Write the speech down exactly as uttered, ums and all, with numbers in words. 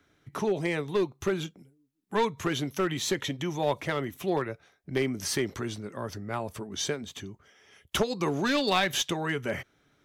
Cool Hand Luke prison, Road Prison thirty-six in Duval County, Florida, the name of the same prison that Arthur Malafert was sentenced to, told the real-life story of the